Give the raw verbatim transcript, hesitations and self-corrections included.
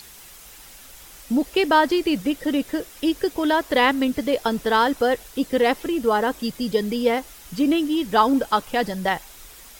मुक्केबाजी दी दिक्ख रिक्ख इक कोला त्रै मिंट दे अंतराल पर इक रेफरी द्वारा कीती जंदी ऐ जि'नें गी 'राउंड' आखेआ जंदा ऐ।